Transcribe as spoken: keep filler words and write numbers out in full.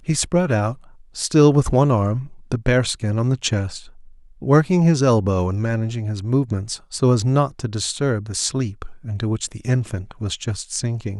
He spread out, still with one arm, the bearskin on the chest, working his elbow and managing his movements so as not to disturb the sleep into which the infant was just sinking.